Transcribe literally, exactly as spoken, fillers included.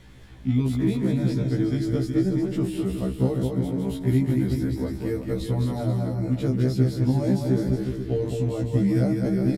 Los crímenes de periodistas tienen muchos factores, como los crímenes de cualquier persona, muchas veces no es por su actividad periodística.